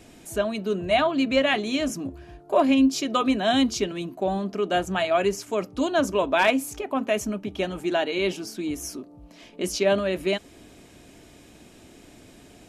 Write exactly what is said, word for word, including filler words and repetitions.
e do neoliberalismo, corrente dominante no encontro das maiores fortunas globais que acontece no pequeno vilarejo suíço. Este ano o evento